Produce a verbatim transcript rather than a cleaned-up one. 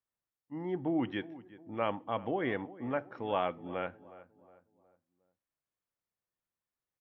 Не будет нам обоим накладно.